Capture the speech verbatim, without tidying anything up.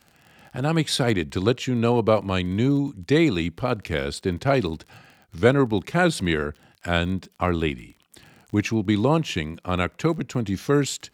And I'm excited to let you know about my new daily podcast entitled Venerable Casimir and Our Lady, which will be launching on October twenty-first